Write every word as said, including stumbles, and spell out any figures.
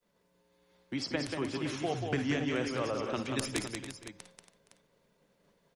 We spent virtually four billion U S dollars, a country this big.